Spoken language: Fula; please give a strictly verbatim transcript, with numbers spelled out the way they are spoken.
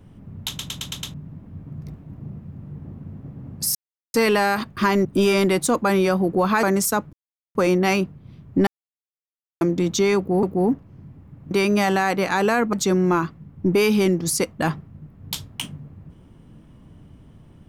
Stella iyende toɓan yahugo ha bani sappo e nai namde jego nde nyalade alarba jemma be hendu seɗɗa.